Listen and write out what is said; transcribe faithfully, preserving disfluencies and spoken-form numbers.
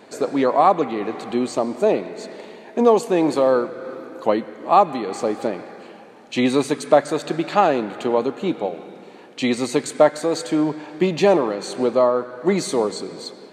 that we are obligated to do some things. And those things are quite obvious, I think. Jesus expects us to be kind to other people. Jesus expects us to be generous with our resources.